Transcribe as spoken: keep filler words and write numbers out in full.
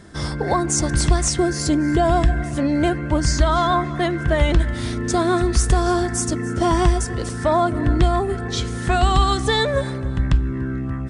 Once or twice was enough, and it was all in vain. Time starts to pass before you know it, you're frozen.